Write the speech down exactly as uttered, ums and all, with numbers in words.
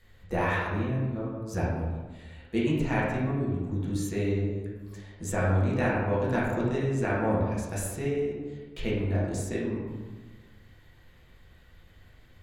دهری یا زمانی. به این ترتیب ما می‌بینیم حدوث زمانی در واقع در خود زمان هست و سه کیمونت و سه